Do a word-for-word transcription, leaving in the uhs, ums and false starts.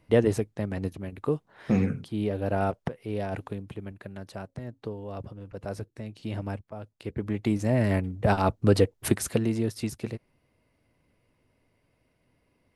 Idea दे सकते हैं management को हम्म। कि अगर आप ए आर को इम्प्लीमेंट करना चाहते हैं तो आप हमें बता सकते हैं कि हमारे पास कैपेबिलिटीज़ हैं, एंड आप बजट फिक्स कर लीजिए उस चीज़ के लिए।